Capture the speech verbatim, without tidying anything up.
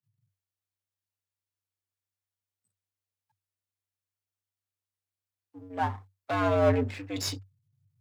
Non, heu, le plus petit.